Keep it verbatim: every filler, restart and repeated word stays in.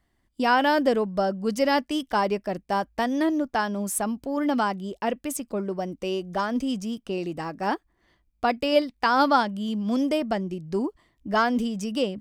ಯಾರಾದರೊಬ್ಬ ಗುಜರಾತಿ ಕಾರ್ಯಕರ್ತ ತನ್ನನ್ನು ತಾನು ಸಂಪೂರ್ಣವಾಗಿ ಅರ್ಪಿಸಿಕೊಳ್ಳುವಂತೆ ಗಾಂಧೀಜಿ ಕೇಳಿದಾಗ, ಪಟೇಲ್ ತಾವಾಗಿ ಮುಂದೆ ಬಂದಿದ್ದು, ಗಾಂಧೀಜಿಗೆ